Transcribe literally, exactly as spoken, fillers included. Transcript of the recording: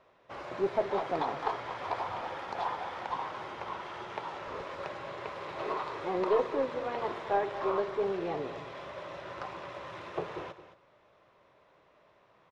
You put this in there. And this is when it starts looking yummy.